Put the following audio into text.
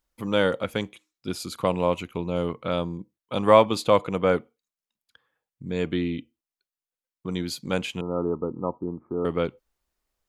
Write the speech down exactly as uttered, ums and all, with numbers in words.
from there. I think this is chronological now. Um, and Rob was talking about maybe when he was mentioning earlier about not being sure about